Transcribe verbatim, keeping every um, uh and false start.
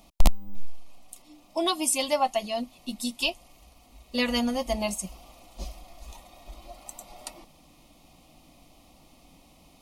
Un oficial de batallón, Iquique, le ordenó detenerse.